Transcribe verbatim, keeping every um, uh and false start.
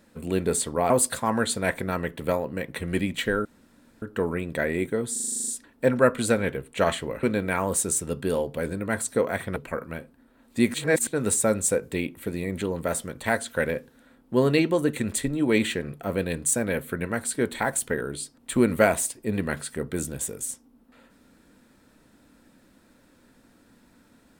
Linda Serrato, House Commerce and Economic Development Committee Chair Doreen Gallegos, and Representative Joshua. An analysis of the bill by the New Mexico Economic Department. The extension of the sunset date for the angel investment tax credit will enable the continuation of an incentive for New Mexico taxpayers to invest in New Mexico businesses.